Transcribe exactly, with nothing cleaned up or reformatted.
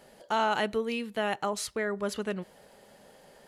Uh, I believe that Elsewhere was within